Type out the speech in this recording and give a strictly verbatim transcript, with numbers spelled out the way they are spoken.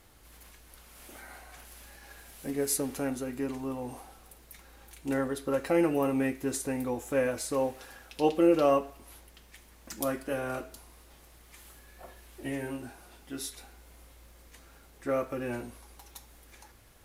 I guess sometimes I get a little nervous, but I kind of want to make this thing go fast. So open it up like that and just drop it in.